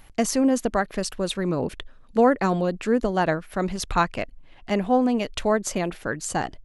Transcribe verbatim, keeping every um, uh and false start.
As soon as the breakfast was removed, Lord Elmwood drew the letter from his pocket, and holding it towards Sandford, said,